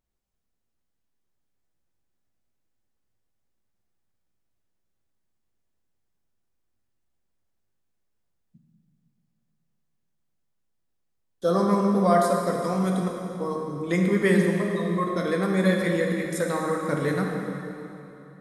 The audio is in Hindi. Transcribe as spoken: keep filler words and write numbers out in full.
चलो मैं उनको व्हाट्सअप करता हूँ, मैं तुम्हें लिंक भी भेज दूंगा, डाउनलोड कर लेना, मेरा एफिलिएट लिंक से डाउनलोड कर लेना।